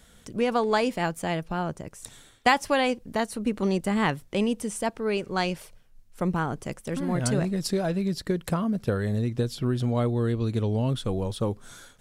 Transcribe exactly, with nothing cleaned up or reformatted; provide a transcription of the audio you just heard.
We have a life outside of politics. That's what I. That's what people need to have. They need to separate life from politics. There's yeah, more to I think it. It's, I think it's good commentary, and I think that's the reason why we're able to get along so well. So